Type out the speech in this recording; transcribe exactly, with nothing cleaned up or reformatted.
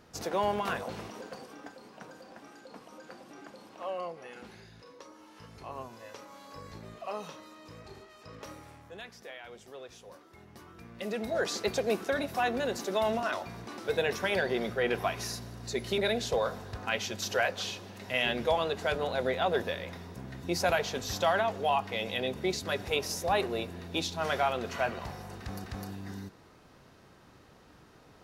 to go a mile. Oh, man. Oh, man. Oh. The next day, I was really sore. And did worse. It took me thirty-five minutes to go a mile. But then a trainer gave me great advice. To keep getting sore, I should stretch and go on the treadmill every other day. He said I should start out walking and increase my pace slightly each time I got on the treadmill.